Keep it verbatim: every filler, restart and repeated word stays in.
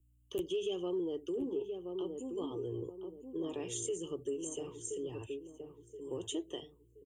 Тоді я вам не думу, а бувалину. Нарешті згодився гусляр. Хочете?